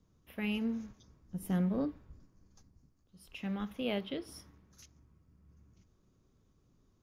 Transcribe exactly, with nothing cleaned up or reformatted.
frame assembled. Just trim off the edges.